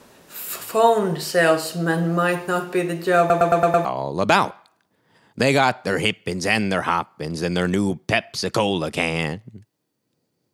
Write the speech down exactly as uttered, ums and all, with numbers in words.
Phone salesman might not be the job all about. They got their hippins and their hoppins and their new Pepsi-Cola can.